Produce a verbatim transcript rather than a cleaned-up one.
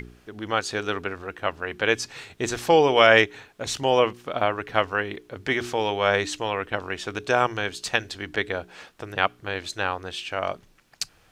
we might see a little bit of recovery, but it's it's a fall away, a smaller uh, recovery, a bigger fall away, smaller recovery. So the down moves tend to be bigger than the up moves now on this chart.